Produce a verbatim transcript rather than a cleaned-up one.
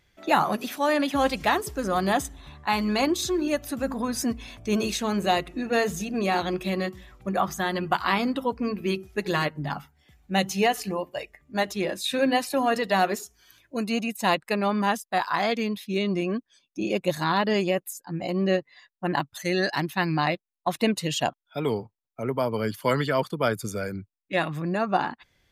Ja, und ich freue mich heute ganz besonders, einen Menschen hier zu begrüßen, den ich schon seit über sieben Jahren kenne und auf seinem beeindruckenden Weg begleiten darf. Matthias Lohbrigg. Matthias, schön, dass du heute da bist und dir die Zeit genommen hast bei all den vielen Dingen, die ihr gerade jetzt am Ende von April, Anfang Mai auf dem Tisch habt. Hallo, hallo Barbara, ich freue mich auch dabei zu sein. Ja, wunderbar.